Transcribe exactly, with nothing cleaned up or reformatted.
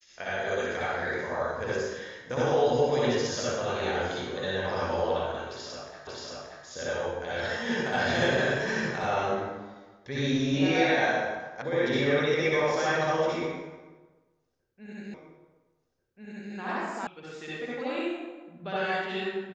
I don't know if it got very far, because the whole, the whole point is to suck money out of you, and then I'll have a whole lot of money to suck, to suck. So, uh, um, but yeah, what, do you know anything about Scientology? Not specifically, but I did